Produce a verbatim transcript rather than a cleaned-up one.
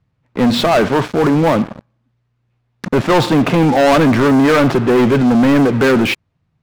in size. Verse forty-one. The Philistine came on and drew near unto David, and the man that bare the